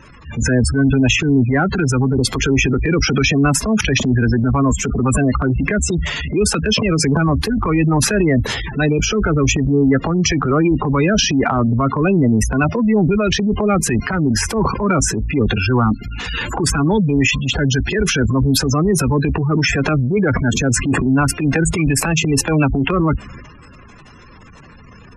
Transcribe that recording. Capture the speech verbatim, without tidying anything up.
Ze względu na silny wiatr zawody rozpoczęły się dopiero przed osiemnastą, wcześniej zrezygnowano z przeprowadzenia kwalifikacji i ostatecznie rozegrano tylko jedną serię. Najlepszy okazał się Japończyk Ryu Kobayashi, a dwa kolejne miejsca na podium wywalczyli Polacy Kamil Stoch oraz Piotr Żyła. W Kusamo odbyły się dziś także pierwsze w nowym sezonie zawody Pucharu Świata w biegach narciarskich na sprinterskim dystansie niespełna półtora